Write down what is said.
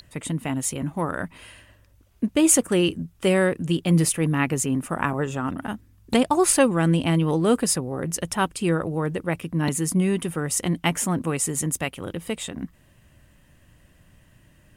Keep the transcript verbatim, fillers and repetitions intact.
fiction, fantasy, and horror. Basically, they're the industry magazine for our genre. They also run the annual Locus Awards, a top-tier award that recognizes new, diverse, and excellent voices in speculative fiction.